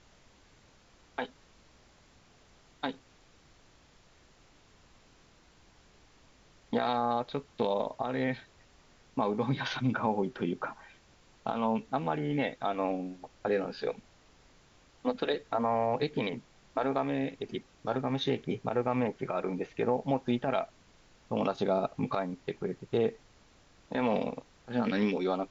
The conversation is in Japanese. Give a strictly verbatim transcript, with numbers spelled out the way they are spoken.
はい。はい。いやー、ちょっと、あれ、まあ、うどん屋さんが多いというか、あの、あんまりね、あの、あれなんですよ。まあ、それ、あの、駅に、丸亀駅、丸亀市駅、丸亀駅があるんですけど、もう着いたら友達が迎えに来てくれてて、でも、私は何も言わなく